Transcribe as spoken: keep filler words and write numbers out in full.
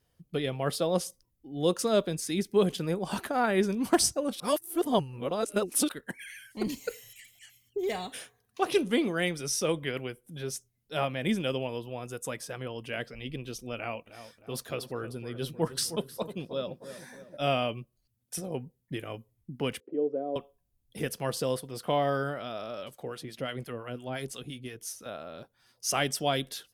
But yeah, Marcellus looks up and sees Butch, and they lock eyes, and Marcellus, oh, for them, but I that sucker. Yeah. Fucking Ving Rhames is so good with just, oh man, he's another one of those ones that's like Samuel L. Jackson. He can just let out, out those cuss those words, and they just work so fucking well. Um, so, you know, Butch peels out, hits Marcellus with his car. Uh, of course, he's driving through a red light, so he gets uh, sideswiped